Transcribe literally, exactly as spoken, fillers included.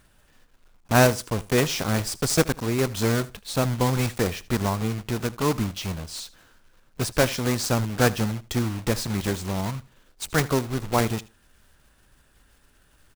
As for fish, I specifically observed some bony fish belonging to the goby genus, especially some gudgeon two decimeters long, sprinkled with whitish